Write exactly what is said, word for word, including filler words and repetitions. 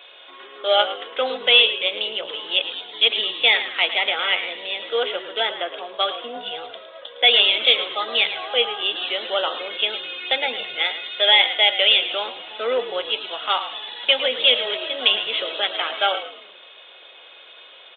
和中非人民友谊，也体现海峡两岸人民割舍不断的同胞亲情。在演员阵容方面，汇集全国老中青三代演员。此外，在表演中融入国际符号，并会借助新媒体手段打造